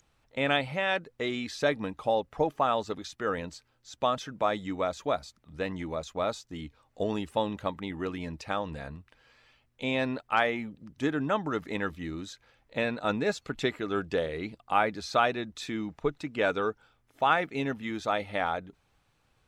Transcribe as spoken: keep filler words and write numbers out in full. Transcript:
And I had a segment called Profiles of Experience, sponsored by U S West, then U S West, the only phone company really in town then. And I did a number of interviews, and on this particular day, I decided to put together five interviews I had